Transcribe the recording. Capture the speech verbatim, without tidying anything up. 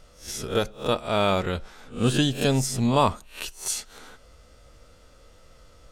Detta är musikens makt.